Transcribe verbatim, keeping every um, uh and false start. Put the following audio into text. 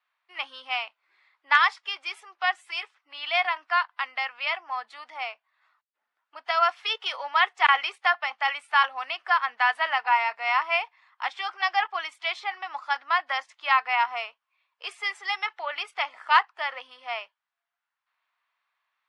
नहीं है। नाश के जिस्म पर सिर्फ नीले रंग का अंडरवियर मौजूद है। मुतवफ़्फ़ी की उम्र चालीस से पैंतालीस साल होने का अंदाजा लगाया गया है। अशोकनगर पुलिस स्टेशन में मुकदमा दर्ज किया गया है। इस सिलसिले में पुलिस तहक़ीक़ात कर रही है।